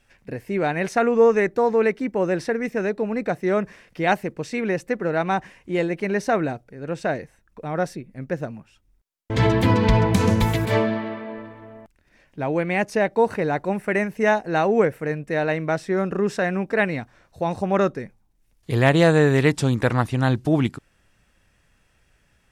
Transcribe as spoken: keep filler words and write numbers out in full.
Reciban el saludo de todo el equipo del Servicio de Comunicación que hace posible este programa y el de quien les habla, Pedro Sáez. Ahora sí, empezamos. La U M H acoge la conferencia La U E frente a la invasión rusa en Ucrania. Juanjo Morote. El área de Derecho Internacional Público